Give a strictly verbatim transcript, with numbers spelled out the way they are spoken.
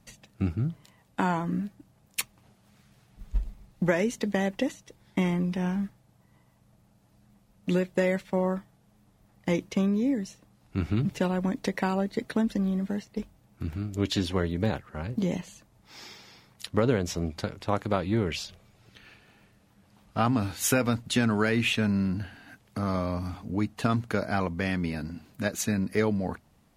Mm-hmm. Um, raised a Baptist and uh, lived there for eighteen years mm-hmm. until I went to college at Clemson University. Mm-hmm. Which is where you met, right? Yes. Brother Ensign, t- talk about yours. I'm a seventh generation uh, Wetumpka Alabamian. That's in Elmore